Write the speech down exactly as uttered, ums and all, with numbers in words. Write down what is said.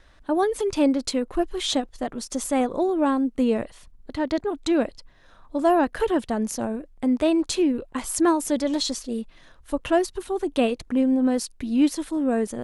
I once intended to equip a ship that was to sail all round the earth, but I did not do it, although I could have done so, and then, too, I smell so deliciously, for close before the gate bloom the most beautiful roses.